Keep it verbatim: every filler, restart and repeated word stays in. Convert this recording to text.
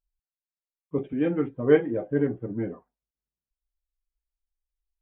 Construyendo el saber y hacer enfermeros.